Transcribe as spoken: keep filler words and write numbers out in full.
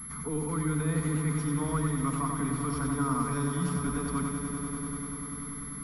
Aux Lyonnais, effectivement, il va falloir que les Sochaliens réalisent peut-être